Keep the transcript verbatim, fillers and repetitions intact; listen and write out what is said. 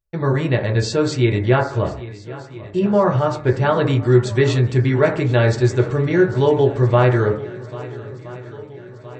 Marina and associated yacht club. Emaar Hospitality Group's vision to be recognized as the premier global provider of